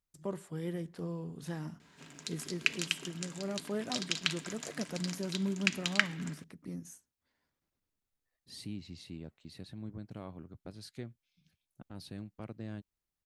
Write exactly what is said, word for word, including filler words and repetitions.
por fuera y todo, o sea, es, es, es, es mejor afuera. Yo, yo creo que acá también se hace muy buen trabajo, no sé qué piensas. Sí, sí, sí, aquí se hace muy buen trabajo. Lo que pasa es que hace un par de años